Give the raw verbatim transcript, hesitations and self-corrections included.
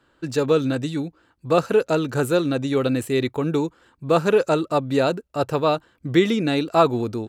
ಅಲ್ ಜಬಲ್ ನದಿಯು ಬಹ್ರ್ ಅಲ್ ಘಝಲ್ ನದಿಯೊಡನೆ ಸೇರಿಕೊಂಡು ಬಹ್ರ್ ಅಲ್ ಅಬ್ಯಾದ್ ಅಥವಾ ಬಿಳಿ ನೈಲ್ ಆಗುವುದು.